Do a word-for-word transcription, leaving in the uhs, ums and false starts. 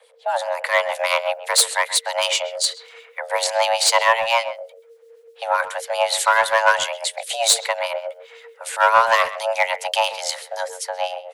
He wasn't the kind of man who pressed for explanations, and presently we set out again. He walked with me as far as my lodgings, refused to come in, but for all that lingered at the gate as if loath to leave.